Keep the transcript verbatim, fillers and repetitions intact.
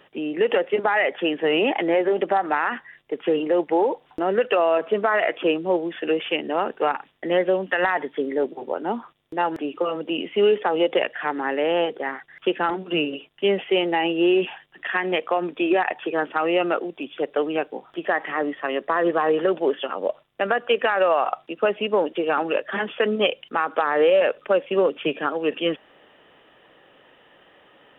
ဒီလွတ်တော်ကျင်းပတဲ့အချိန်ဆိုရင်အနည်းဆုံးတစ်ပတ်မှာတစ်ချိန်လုပ်ဖို့နော်လွတ်တော်ကျင်းပတဲ့အချိန်မဟုတ်ဘူးဆိုလို့ရှိရင်တော့သူကအနည်းဆုံးတစ်လတစ်ချိန်လုပ်ဖို့ပေါ့နော်နောက်ဒီကော်မတီအစည်းအဝေးဆောင်ရွက်တဲ့အခါမှာလည်းဒါအခြေခံဥပဒေပြင်ဆင်နိုင်ရေးအခါနဲ့ကော်မတီကအခြေခံဆောင်ရွက်မဲ့ဥတီချက်၃ရပ်ကိုအဓိကထားပြီးဆောင်ရွက်ပါရီပါရီလုပ်ဖို့ဆိုတာပေါ့နံပါတ်၁ကတော့ဒီဖွဲ့စည်းပုံအခြေခံဥပဒေအခန်းစနစ်မှာပါတဲ့ဖွဲ့စည်းပုံအခြေခံဥပဒေပြင်